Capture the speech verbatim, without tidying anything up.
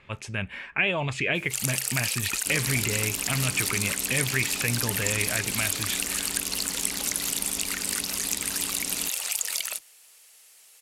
What's then? I honestly, I get me messaged every day. I'm not joking yet. Every single day I get messaged.